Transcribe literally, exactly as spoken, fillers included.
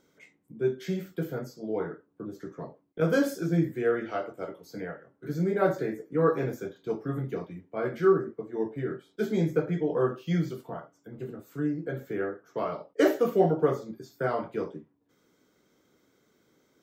the chief defense lawyer for Mister Trump. Now this is a very hypothetical scenario, because in the United States, you're innocent until proven guilty by a jury of your peers. This means that people are accused of crimes and given a free and fair trial. If the former president is found guilty,